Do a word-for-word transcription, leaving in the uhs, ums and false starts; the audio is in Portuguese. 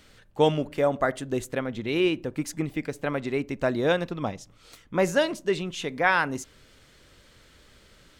como que é um partido da extrema-direita, o que, que significa a extrema-direita italiana e tudo mais. Mas antes da gente chegar nesse...